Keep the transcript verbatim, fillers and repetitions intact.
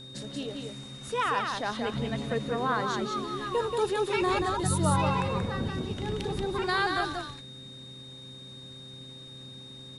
Aqui. Você acha, Arlequina, que foi trollagem? Eu não tô vendo nada, pessoal. Eu não tô vendo nada.